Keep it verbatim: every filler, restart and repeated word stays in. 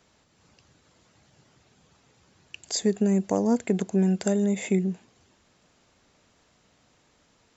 цветные палатки документальный фильм